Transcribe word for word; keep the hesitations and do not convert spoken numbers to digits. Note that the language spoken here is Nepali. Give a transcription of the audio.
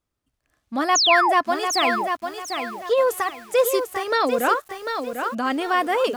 मलाई पन्जा पनि चाहियो। के यो साँच्चै सित्तैँमा हो र? धन्यवाद है!